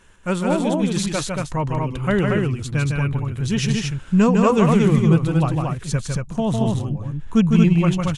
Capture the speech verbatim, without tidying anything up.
As long as we discuss the problem entirely from the standpoint of the physician, no other view of mental life except Paul's one could be in question.